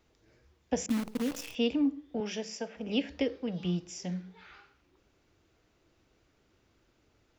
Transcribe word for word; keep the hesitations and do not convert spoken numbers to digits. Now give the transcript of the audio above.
посмотреть фильм ужасов лифты убийцы